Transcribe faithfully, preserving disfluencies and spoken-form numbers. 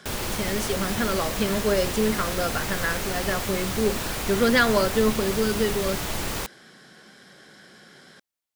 以前喜欢看的老片会经常的把它拿出来再回顾，比如说像我就是回顾的最多